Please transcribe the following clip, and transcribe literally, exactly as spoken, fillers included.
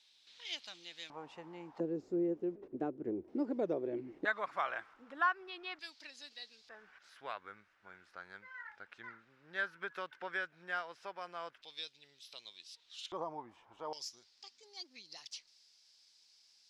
A ja tam nie wiem. Wam się nie interesuje tym dobrym. No chyba dobrym. Ja go chwalę. Dla mnie nie był prezydentem. Słabym, moim zdaniem. Takim niezbyt odpowiednia osoba na odpowiednim stanowisku. Szkoda mówić, żałosny. Takim jak widać.